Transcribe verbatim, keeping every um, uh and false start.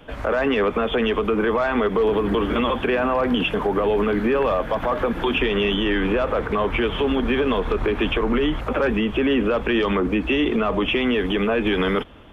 Ранее в отношении подозреваемой было возбуждено три аналогичных уголовных дела по фактам получения ею взяток на общую сумму девяносто тысяч рублей от родителей за прием их детей на обучение в гимназию номер